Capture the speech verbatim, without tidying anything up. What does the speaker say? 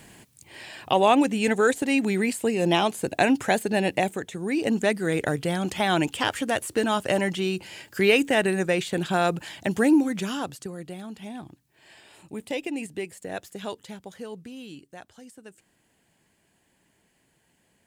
Along with the university, we recently announced an unprecedented effort to reinvigorate our downtown and capture that spin-off energy, create that innovation hub, and bring more jobs to our downtown. We've taken these big steps to help Chapel Hill be that place of the future.